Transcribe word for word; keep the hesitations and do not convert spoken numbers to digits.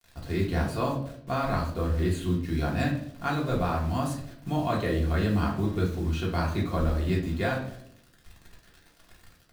توی گزاف و رفتارهای سودجویانه علاوه بر ماسک، ما آگهی‌های مربوط به فروش برخی کالاهای دیگر